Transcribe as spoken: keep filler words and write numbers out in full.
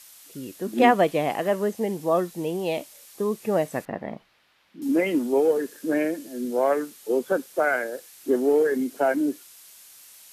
थी, तो क्या वजह है? अगर वो इसमें इन्वॉल्व नहीं है तो वो क्यों ऐसा कर रहे हैं? नहीं, वो इसमें इन्वॉल्व हो सकता है कि वो इंसानी